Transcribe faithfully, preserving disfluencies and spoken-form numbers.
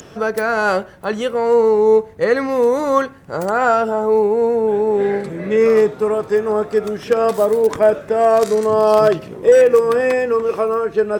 בקר אל יראו אל מול ההוא. תמיד תורתנו הקדושה ברוך אתה אדוני אלוהינו מלחמה שנתן